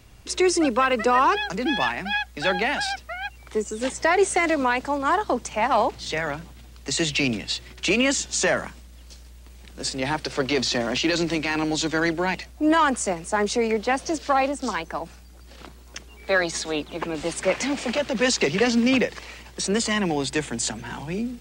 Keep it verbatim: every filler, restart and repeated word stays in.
And you bought a dog? I didn't buy him. He's our guest. This is a study center, Michael, not a hotel. Sarah, this is Genius. Genius, Sarah. Listen, you have to forgive Sarah. She doesn't think animals are very bright. Nonsense. I'm sure you're just as bright as Michael. Very sweet. Give him a biscuit. Don't forget the biscuit. He doesn't need it. Listen, this animal is different somehow. He